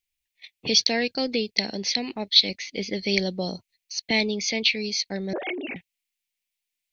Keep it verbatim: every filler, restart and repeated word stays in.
Historical data on some objects is available, spanning centuries or millennia.